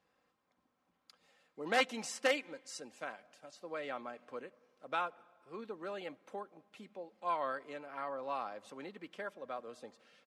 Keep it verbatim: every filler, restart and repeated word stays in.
We're making statements, in fact, that's the way I might put it, about who the really important people are in our lives. So we need to be careful about those things.